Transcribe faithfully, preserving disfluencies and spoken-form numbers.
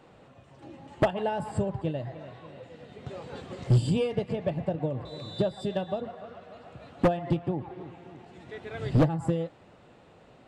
पहला शॉट के लिए ये देखिए बेहतर गोल, जर्सी नंबर बाईस। यहां से